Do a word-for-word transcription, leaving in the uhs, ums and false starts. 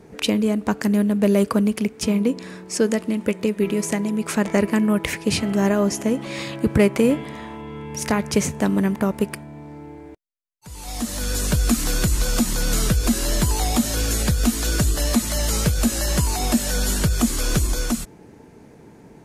చేయండి అండ్ పక్కనే ఉన్న బెల్ ఐకాన్ని క్లిక్ చేయండి సో దట్ నేను పెట్టే వీడియోస్ అన్నీ మీకు ఫర్దర్గా నోటిఫికేషన్ ద్వారా వస్తాయి. ఇప్పుడైతే స్టార్ట్ చేసేద్దాం మనం టాపిక్.